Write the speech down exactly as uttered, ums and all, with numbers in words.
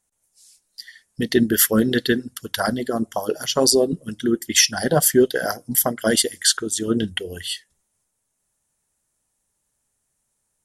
Mit den befreundeten Botanikern Paul Ascherson und Ludwig Schneider führte er umfangreiche Exkursionen durch.